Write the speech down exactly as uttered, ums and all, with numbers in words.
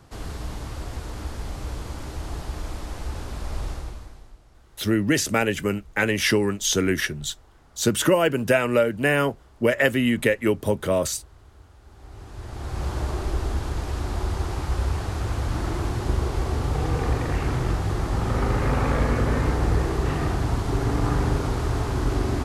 through risk management and insurance solutions. Subscribe and download now wherever you get your podcasts.